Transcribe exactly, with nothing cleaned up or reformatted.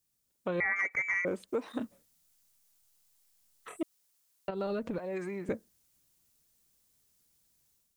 بس ان شاء الله لا تبقى لذيذة.